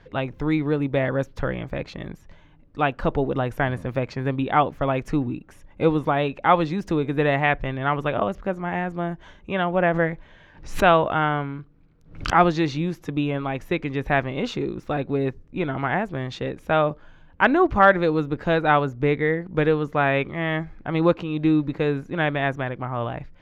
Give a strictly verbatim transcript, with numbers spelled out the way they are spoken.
like three really bad respiratory infections, like coupled with like sinus infections, and be out for like two weeks. It was like, I was used to it because it had happened, and I was like, oh, it's because of my asthma, you know, whatever. So um, I was just used to being like sick and just having issues like with, you know, my asthma and shit. So I knew part of it was because I was bigger, but it was like, eh, I mean, what can you do? Because, you know, I've been asthmatic my whole life.